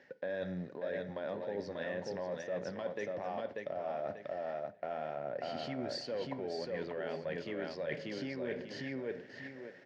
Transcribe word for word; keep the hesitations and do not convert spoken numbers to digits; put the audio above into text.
and like and my uncles like and my aunts and all that stuff. And my big pop, my big pop, uh, uh, uh, he, he was so he cool was so when he was around. Like he was like he, he would he would he would.